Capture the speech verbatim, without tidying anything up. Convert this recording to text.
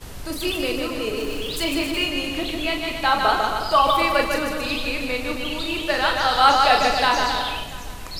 ਤੁਸੀਂ ਮੈਨੂੰ ਮੇਰੇ ਚਹੇਤੇ ਲੇਖਕ ਦੀਆਂ ਕਿਤਾਬਾਂ ਤੋਹਫੇ ਵਜੋਂ ਦੇ ਕੇ ਮੈਨੂੰ ਪੂਰੀ ਤਰ੍ਹਾਂ ਅਵਾਕ ਕਰ ਦਿੱਤਾ ਹੈ।